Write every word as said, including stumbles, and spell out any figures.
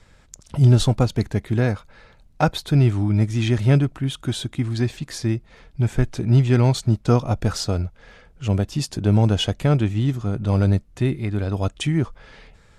Ils ne sont pas spectaculaires. Abstenez-vous, n'exigez rien de plus que ce qui vous est fixé, ne faites ni violence ni tort à personne. Jean-Baptiste demande à chacun de vivre dans l'honnêteté et de la droiture.